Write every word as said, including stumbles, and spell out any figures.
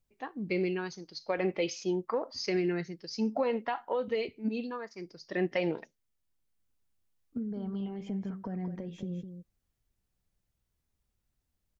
de mil novecientos cuarenta y cinco, C mil novecientos cincuenta o D mil novecientos treinta y nueve. De mil novecientos cuarenta y cinco.